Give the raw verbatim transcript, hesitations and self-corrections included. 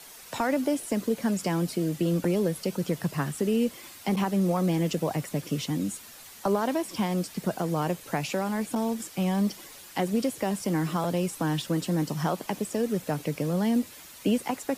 Part of this simply comes down to being realistic with your capacity and having more manageable expectations. A lot of us tend to put a lot of pressure on ourselves, and as we discussed in our holiday slash winter mental health episode with Doctor Gilliland, these expectations